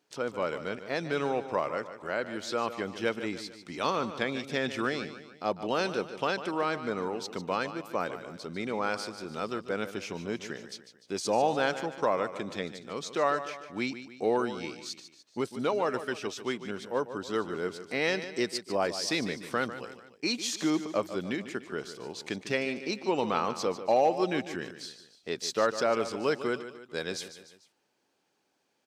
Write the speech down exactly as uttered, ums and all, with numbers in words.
multivitamin and mineral product, grab yourself Youngevity's Beyond Tangy Tangerine, a blend of plant-derived minerals combined with vitamins, amino acids, and other beneficial nutrients. This all-natural product contains no starch, wheat, or yeast, with no artificial sweeteners or preservatives, and it's glycemic friendly. Each scoop of the NutriCrystals contain equal amounts of all the nutrients. It starts out as a liquid, then is